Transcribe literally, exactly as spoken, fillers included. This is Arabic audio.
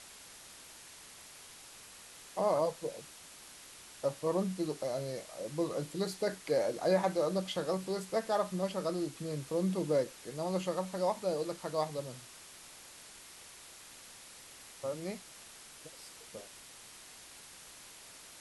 اه اه فرونت يعني بص، الفول ستاك اي حد يقول لك شغال فول ستاك يعرف ان هو شغال الاثنين فرونت وباك، انما لو شغال حاجه واحده يقول لك حاجه واحده منهم. فاهمني؟ بس